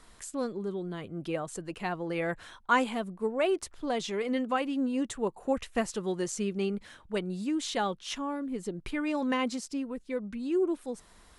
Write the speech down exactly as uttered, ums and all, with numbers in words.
"Excellent little Nightingale," said the Cavalier, "I have great pleasure in inviting you to a court festival this evening, when you shall charm his Imperial Majesty with your beautiful